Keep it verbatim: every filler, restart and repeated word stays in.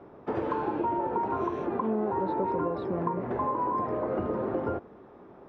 Let's go for this one.